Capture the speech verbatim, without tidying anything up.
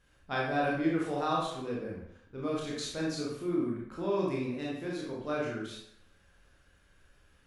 I've had a beautiful house to live in, the most expensive food, clothing, and physical pleasures.